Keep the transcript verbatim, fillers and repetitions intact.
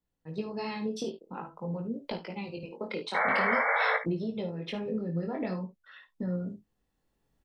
Ờ, yoga như chị, họ có muốn tập cái này thì mình cũng có thể chọn cái lớp beginner cho những người mới bắt đầu. Ừ.